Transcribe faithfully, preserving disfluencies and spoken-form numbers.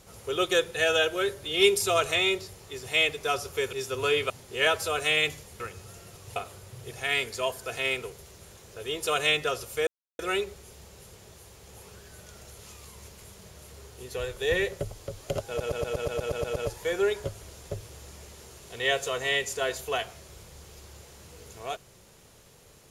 We look at how that works. The inside hand is the hand that does the feather, is the lever. The outside hand, it hangs off the handle. So the inside hand does the feathering. The inside there does the feathering, and the outside hand stays flat. All right.